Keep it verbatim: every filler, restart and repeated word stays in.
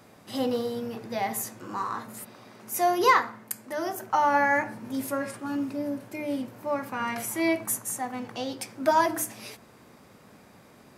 pinning this moth. So yeah, those are the first one, two, three, four, five, six, seven, eight bugs.